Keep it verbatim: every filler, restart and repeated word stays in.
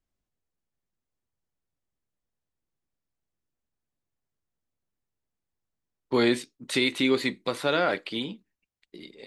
Pues sí, digo, si pasara aquí,